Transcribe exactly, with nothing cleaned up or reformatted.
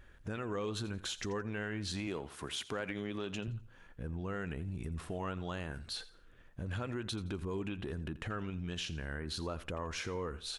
Then arose an extraordinary zeal for spreading religion and learning in foreign lands, and hundreds of devoted and determined missionaries left our shores.